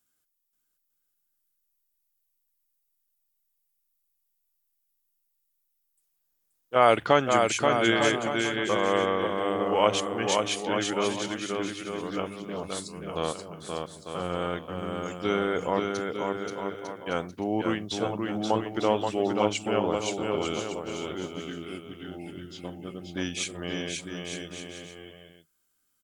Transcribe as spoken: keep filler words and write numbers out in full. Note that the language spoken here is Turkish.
Ya Erkancığım, Erkan, şimdi Erkan, eee, bu aşk meşk işleri biraz biraz biraz önemli aslında. Eee, günümüzde artık artık artık yani doğru insan bulmak biraz zorlaşmaya başladı. Eee, biliyorsun, bu insanların değişimi,